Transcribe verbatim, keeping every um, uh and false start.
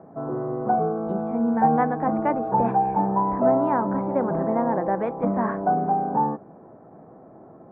一緒に漫画の貸し借りして、たまにはお菓子でも食べながらだべってさ。